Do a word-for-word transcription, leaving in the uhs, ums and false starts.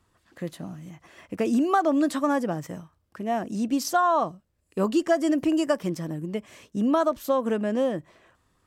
그렇죠. 예. 그러니까 입맛 없는 척은 하지 마세요. 그냥 입이 써. 여기까지는 핑계가 괜찮아요. 근데 입맛 없어 그러면은